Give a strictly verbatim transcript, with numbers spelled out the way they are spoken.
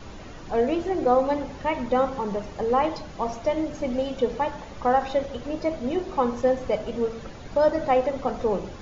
A recent government crackdown on the elite, ostensibly to fight corruption, ignited new concerns that it would further tighten control.